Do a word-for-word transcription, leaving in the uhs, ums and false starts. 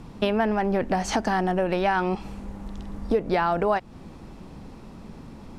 นี่มันวันหยุดราชการนะหรือยังหยุดยาวด้วย